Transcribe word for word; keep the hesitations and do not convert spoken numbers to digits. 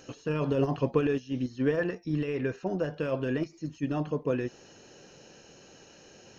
Professeur de l'anthropologie visuelle, il est le fondateur de l'Institut d'anthropologie